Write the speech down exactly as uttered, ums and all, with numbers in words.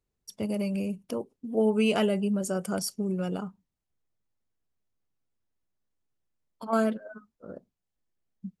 इस पे करेंगे तो वो भी अलग ही मजा था स्कूल वाला। और